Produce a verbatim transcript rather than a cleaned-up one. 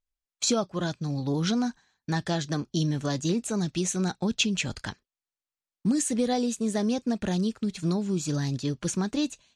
Все аккуратно уложено, на каждом имя владельца написано очень четко. Мы собирались незаметно проникнуть в Новую Зеландию, посмотреть,